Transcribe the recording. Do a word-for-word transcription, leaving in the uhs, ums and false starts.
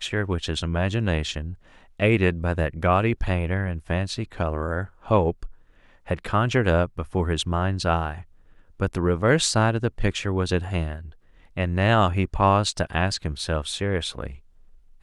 picture which his imagination, aided by that gaudy painter and fancy colorer, Hope, had conjured up before his mind's eye. But the reverse side of the picture was at hand, and now he paused to ask himself seriously,